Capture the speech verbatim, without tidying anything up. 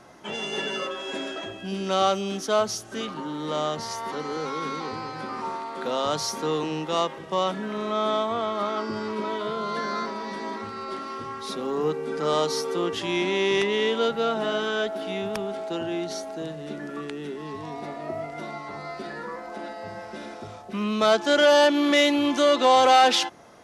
Non sa stillastre kastung kapanan sottasto cilga più triste me ma tremendo coraggio